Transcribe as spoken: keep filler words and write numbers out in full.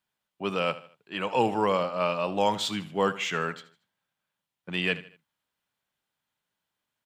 with a you know over a, a, a long sleeve work shirt, and he had